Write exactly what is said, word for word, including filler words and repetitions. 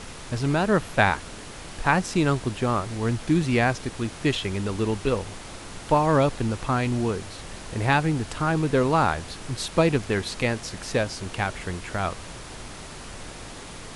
As a matter of fact, Patsy and Uncle John were enthusiastically fishing in the Little Bill, far up in the pine woods, and having the time of their lives in spite of their scant success in capturing trout.